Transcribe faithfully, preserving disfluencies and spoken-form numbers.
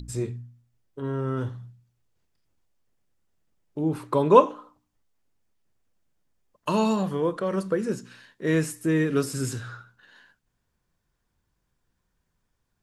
Sí. Ah, uf, ¿Congo? Oh, me voy a acabar los países. Este, los...